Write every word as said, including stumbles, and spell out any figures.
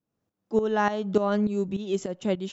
Gulai Daun Ubi is a traditional